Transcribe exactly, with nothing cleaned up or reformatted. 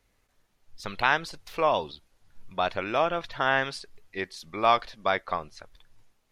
Sometimes it flows, but a lot of times it's blocked by concept.